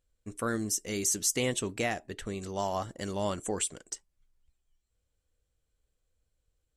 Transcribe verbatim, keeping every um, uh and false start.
confirms a substantial gap between law and law enforcement.